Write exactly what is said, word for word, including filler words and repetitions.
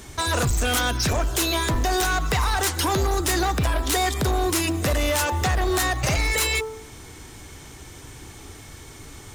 रसना छोटियां गल्लां प्यार थानू दिलों कर दे तू भी करया कर मैं